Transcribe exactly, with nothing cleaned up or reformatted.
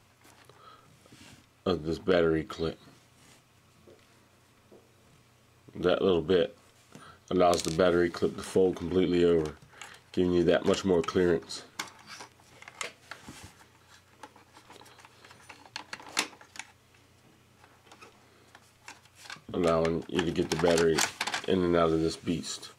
of this battery clip. That little bit allows the battery clip to fold completely over, giving you that much more clearance. Allowing you to get the battery in and out of this beast.